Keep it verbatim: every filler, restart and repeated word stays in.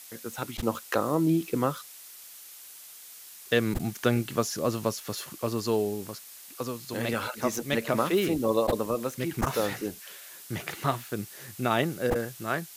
Das habe ich noch gar nie gemacht. Ähm, und dann was, also was, was, also so, was, also so äh, Mac, ja, diese McCafé oder, oder was gibt's da? McMuffin. McMuffin. Nein, äh, nein.